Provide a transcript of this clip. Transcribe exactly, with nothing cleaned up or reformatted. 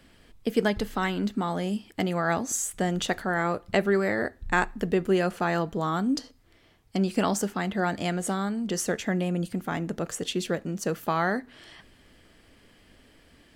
If you'd like to find Molly anywhere else, then check her out everywhere at The Bibliophile Blonde. And you can also find her on Amazon. Just search her name and you can find the books that she's written so far.